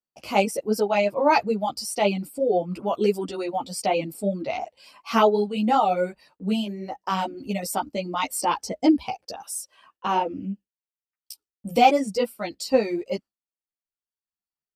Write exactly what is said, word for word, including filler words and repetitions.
case, it was a way of, all right, we want to stay informed. What level do we want to stay informed at? How will we know when, um, you know, something might start to impact us? Um, that is different too. It,